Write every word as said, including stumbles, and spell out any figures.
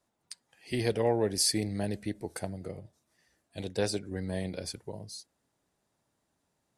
He had already seen many people come and go, and the desert remained as it was.